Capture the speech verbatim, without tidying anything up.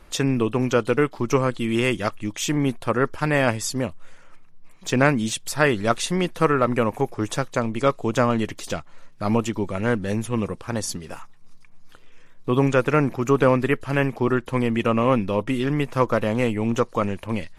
다친 노동자들을 구조하기 위해 약 육십 미터를 파내야 했으며 지난 이십사일 약 십 미터를 남겨놓고 굴착 장비가 고장을 일으키자 나머지 구간을 맨손으로 파냈습니다. 노동자들은 구조대원들이 파낸 굴을 통해 밀어넣은 너비 일 미터가량의 용접관을 통해